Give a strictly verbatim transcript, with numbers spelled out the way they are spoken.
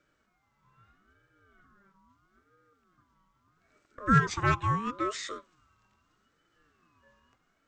Наш радиоведущий